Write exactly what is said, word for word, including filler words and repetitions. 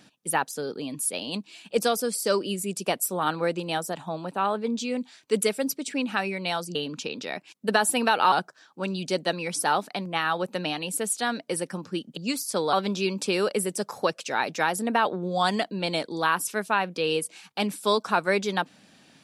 is absolutely insane. It's also so easy to get salon-worthy nails at home with Olive and June. The difference between how your nails game changer. The best thing about Olive when you did them yourself and now with the Mani system is a complete use to Olive and June too is it's a quick dry. Dries in about one minute, lasts for five days, and full coverage in up